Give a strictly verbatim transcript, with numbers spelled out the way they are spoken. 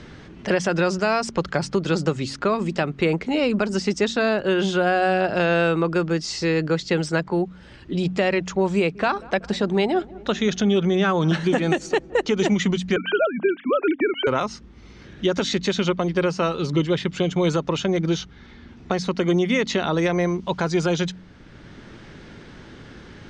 Teresa Drozda z podcastu Drozdowisko. Witam pięknie i bardzo się cieszę, że e, mogę być gościem znaku litery człowieka. Tak to się odmienia? To się jeszcze nie odmieniało nigdy, więc kiedyś musi być pierwszy raz. Ja też się cieszę, że pani Teresa zgodziła się przyjąć moje zaproszenie, gdyż państwo tego nie wiecie, ale ja miałem okazję zajrzeć